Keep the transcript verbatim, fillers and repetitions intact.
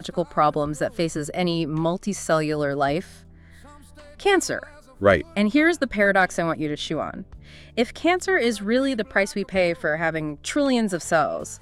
problems that faces any multicellular life? Cancer. Right. And here's the paradox I want you to chew on. If cancer is really the price we pay for having trillions of cells,